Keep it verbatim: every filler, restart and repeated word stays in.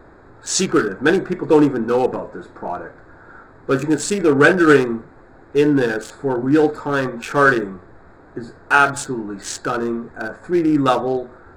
secretive. Many people don't even know about this product. But you can see the rendering in this for real-time charting is absolutely stunning at a three D level.